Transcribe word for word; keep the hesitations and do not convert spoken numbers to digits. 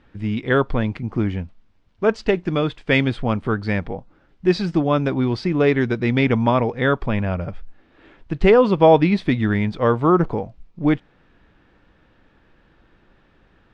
the airplane conclusion. Let's take the most famous one for example. This is the one that we will see later that they made a model airplane out of. The tails of all these figurines are vertical, which